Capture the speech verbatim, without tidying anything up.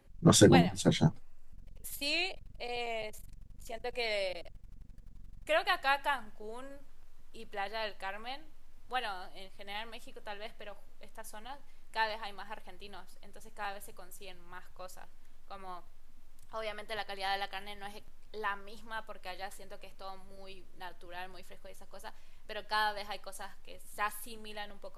No sé cómo Bueno, es allá. sí, eh, siento que creo que acá Cancún y Playa del Carmen, bueno, en general México tal vez, pero estas zonas cada vez hay más argentinos, entonces cada vez se consiguen más cosas. Como obviamente la calidad de la carne no es la misma porque allá siento que es todo muy natural, muy fresco y esas cosas, pero cada vez hay cosas que se asimilan un poco